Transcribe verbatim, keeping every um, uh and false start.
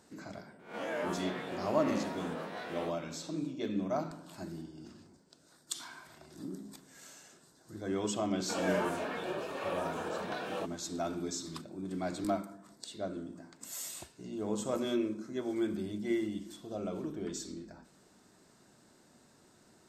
가라. 오직 나와 내 집은 여호와를 섬기겠노라 하니. 우리가 여호수아 말씀을 이렇게 말씀 나누고 있습니다. 오늘이 마지막 시간입니다. 이 여호수아는 크게 보면 네 개의 소단락으로 되어 있습니다.